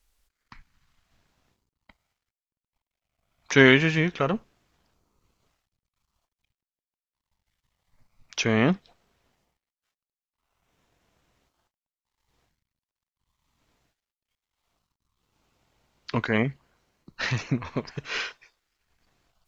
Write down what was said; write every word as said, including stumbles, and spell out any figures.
Sí, sí, sí, claro. Sí. Ok.